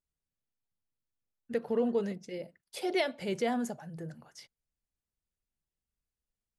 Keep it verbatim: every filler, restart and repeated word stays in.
근데 그런 거는 이제 최대한 배제하면서 만드는 거지.